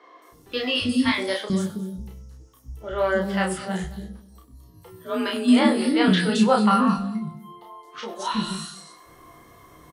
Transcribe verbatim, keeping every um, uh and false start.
病历你看人家说多少？我说猜不出来。他说每年两辆车一万八。我说哇。